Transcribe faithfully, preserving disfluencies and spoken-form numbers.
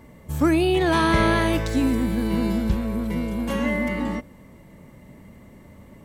Free like you.